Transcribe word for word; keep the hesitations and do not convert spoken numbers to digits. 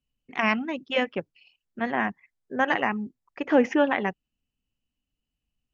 án này kia, kiểu nó là nó lại làm cái thời xưa lại là